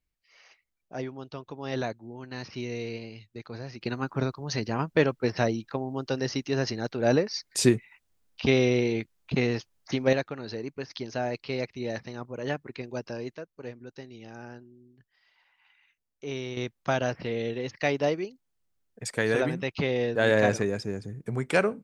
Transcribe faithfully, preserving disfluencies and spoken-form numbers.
Hay un montón como de lagunas y de, de cosas así que no me acuerdo cómo se llaman, pero pues hay como un montón de sitios así naturales Sí. que, que es chimba ir a conocer y pues quién sabe qué actividades tengan por allá, porque en Guatavitas, por ejemplo, tenían eh, para hacer skydiving, Skydiving. solamente que es Ya, muy ya, ya sé, caro. ya sé, ya sé. ¿Es muy caro?